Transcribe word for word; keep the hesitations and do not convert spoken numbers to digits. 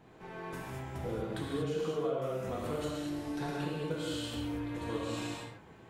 Two years ago I learned my first tanking English. It was